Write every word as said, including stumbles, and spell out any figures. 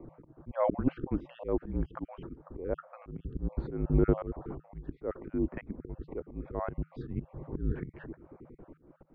yeah, we're just going to see how things go through that meetings, and uh, we just have to take it one step at a time and see in the future.